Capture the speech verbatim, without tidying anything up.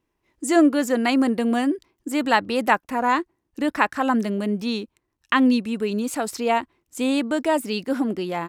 जों गोजोन्नाय मोनदोंमोन जेब्ला बे डाक्टारा रोखा खालामदोंमोन दि आंनि बिबैनि सावस्रिया जेबो गाज्रि गोहोम गैया।